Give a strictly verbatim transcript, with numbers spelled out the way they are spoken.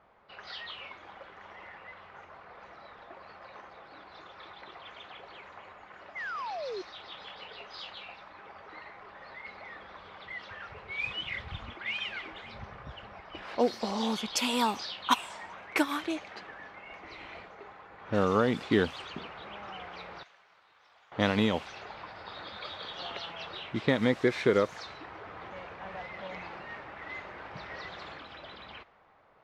Oh, oh, the tail. Oh, got it. They're right here. And an eel. You can't make this shit up.